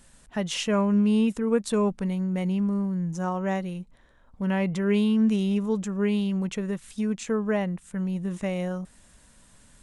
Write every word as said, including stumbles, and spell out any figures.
had shown me through its opening many moons already, when I dreamed the evil dream which of the future rent for me the veil.